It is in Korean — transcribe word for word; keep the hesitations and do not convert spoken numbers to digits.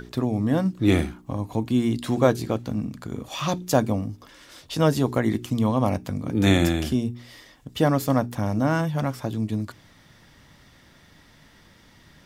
들어오면 예. 어, 거기 두 가지가 어떤 그 화합작용, 시너지 효과를 일으키는 경우가 많았던 것 같아요. 네. 특히 피아노 소나타나 현악 사중주는